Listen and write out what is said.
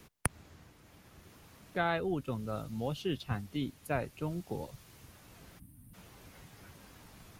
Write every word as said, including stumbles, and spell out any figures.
该物种的模式产地在中国。